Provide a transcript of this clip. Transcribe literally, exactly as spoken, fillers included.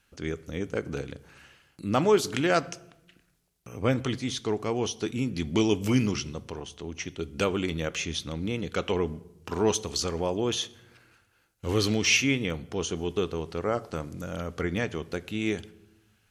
ответные и так далее. На мой взгляд, военно-политическое руководство Индии было вынуждено просто, учитывая давление общественного мнения, которое просто взорвалось возмущением после вот этого теракта, принять вот такие